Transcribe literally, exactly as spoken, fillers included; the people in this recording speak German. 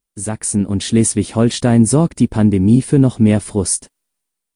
Sachsen und Schleswig-Holstein sorgt die Pandemie für noch mehr Frust.